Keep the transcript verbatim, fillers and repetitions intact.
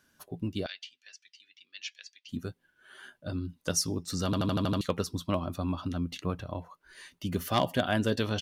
gucken, die I T-Perspektive, die Mensch-Perspektive, ähm, das so zusammen, ich glaube, das muss man auch einfach machen, damit die Leute auch die Gefahr auf der einen Seite verstehen,